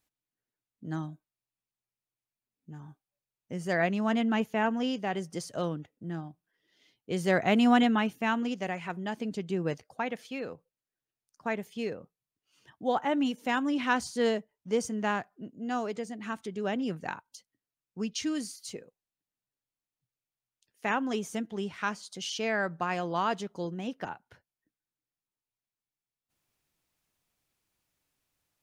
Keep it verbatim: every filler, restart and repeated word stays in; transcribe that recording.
No. No. Is there anyone in my family that is disowned? No. Is there anyone in my family that I have nothing to do with? Quite a few. Quite a few. Well, Emmy, family has to this and that. No, it doesn't have to do any of that. We choose to. Family simply has to share biological makeup.